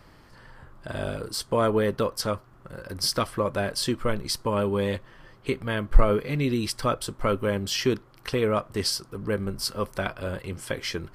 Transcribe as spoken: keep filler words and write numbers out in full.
uh, Spyware Doctor and stuff like that, Super Anti-Spyware, Hitman Pro, any of these types of programs should clear up this the remnants of that uh, infection.